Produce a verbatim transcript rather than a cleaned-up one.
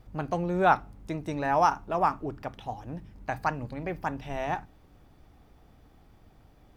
มันต้องเลือกจริงๆแล้วอะระหว่างอุดกับถอนแต่ฟันหนูตรงนี้เป็นฟันแท้